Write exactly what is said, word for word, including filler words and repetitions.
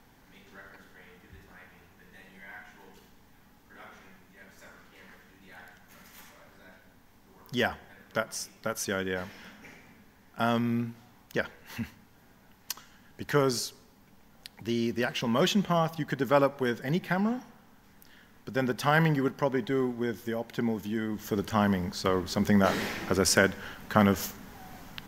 make the reference frame, do the timing, but then your actual production, you have a separate camera to do the actual production. So is that the work? Yeah, that's, that's the idea. Um, yeah. Because the, the actual motion path you could develop with any camera, but then the timing you would probably do with the optimal view for the timing. So something that, as I said, kind of